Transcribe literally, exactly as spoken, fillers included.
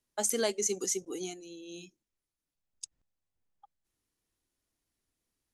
Pasti lagi sibuk-sibuknya nih.